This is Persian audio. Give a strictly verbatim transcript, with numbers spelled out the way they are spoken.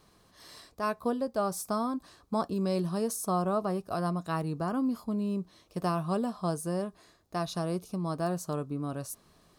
در کل داستان ما ایمیل های سارا و یک آدم غریبه رو میخونیم که در حال حاضر در شرایطی که مادر سارا بیمار است